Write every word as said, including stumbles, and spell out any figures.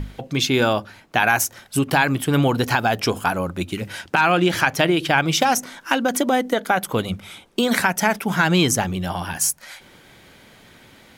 میشه یا در اصل زودتر میتونه مورد توجه قرار بگیره. به هر حال یه خطریه که همیشه هست. البته باید دقت کنیم این خطر تو همه زمینه ها هست.